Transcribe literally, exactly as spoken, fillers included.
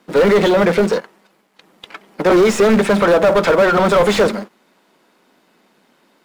दोनों के खेलने में डिफरेंस है, तो यही सेम डिफरेंस पड़ जाता है आपको थर्ड पार्टी टूर्नामेंट्स और ऑफिशियल्स में।